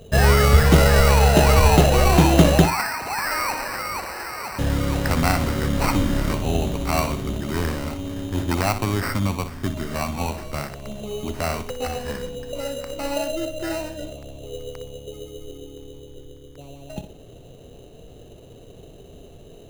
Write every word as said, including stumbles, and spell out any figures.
Commander in chief of all the powers of Grea is the apparition of a figure on horseback without a head.